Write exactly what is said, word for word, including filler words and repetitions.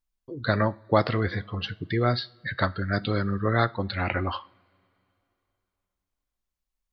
ganó cuatro veces consecutivas el Campeonato de Noruega Contrarreloj.